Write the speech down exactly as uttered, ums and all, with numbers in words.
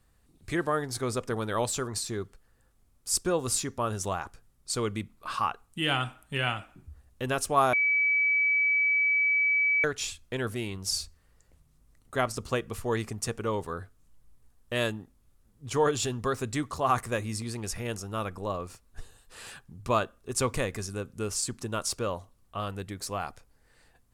Peter Barnes goes up there when they're all serving soup, spill the soup on his lap so it'd be hot. Yeah, yeah. And that's why Church intervenes, grabs the plate before he can tip it over. And George and Bertha do clock that he's using his hands and not a glove. But it's okay because the, the soup did not spill on the Duke's lap.